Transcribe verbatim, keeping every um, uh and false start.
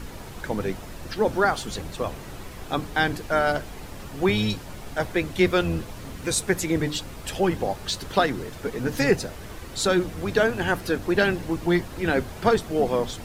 comedy, which Rob Rouse was in as well. Um, and uh, we have been given the Spitting Image toy box to play with, but in the theatre. So we don't have to. We don't. We, we you know, post Warhorse,